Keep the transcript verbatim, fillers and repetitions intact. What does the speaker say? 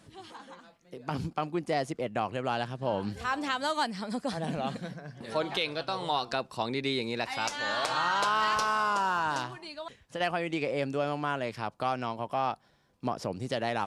ปั๊มปั๊มกุญแจสิบเอ็ดดอกเรียบร้อยแล้วครับผมถามถามแล้วก่อนถามแล้วก่อนคนเก่งก็ต้องเหมาะกับของดีๆอย่างนี้แหละครับแสดงความยินดีกับเอมด้วยมากๆเลยครับก็น้องเขาก็เหมาะสมที่จะได้รับ